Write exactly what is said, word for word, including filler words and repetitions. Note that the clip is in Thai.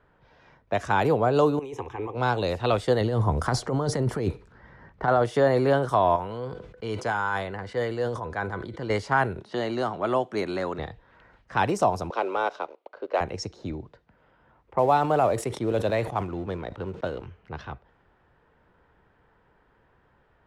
แต่ขาที่ผมว่าโลกยุคนี้สำคัญมากๆเลยถ้าเราเชื่อในเรื่องของ customer centric ถ้าเราเชื่อในเรื่องของ agile นะเชื่อในเรื่องของการทำ iteration เชื่อในเรื่องของว่าโลกเปลี่ยนเร็วเนี่ยขาที่สองสำคัญมากครับคือการ execute เพราะว่าเมื่อเรา execute เราจะได้ความรู้ใหม่ๆเพิ่มเติมนะครับ